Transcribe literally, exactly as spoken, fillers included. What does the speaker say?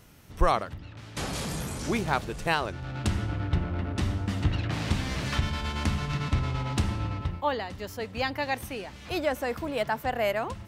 Product. We have the talent. Hola, yo soy Bianca García. Y yo soy Julieta Ferrero.